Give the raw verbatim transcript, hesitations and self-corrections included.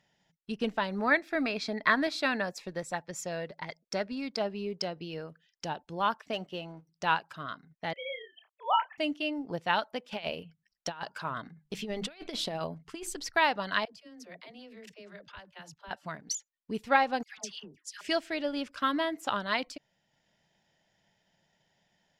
You can find more information and the show notes for this episode at w w w dot block thinking dot com. That is block thinking without the K. Dot com. If you enjoyed the show, please subscribe on iTunes or any of your favorite podcast platforms. We thrive on critique, so feel free to leave comments on iTunes.